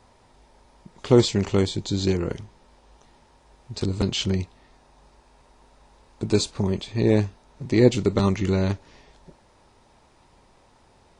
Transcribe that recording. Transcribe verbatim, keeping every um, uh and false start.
closer and closer to zero, until eventually at this point here, at the edge of the boundary layer,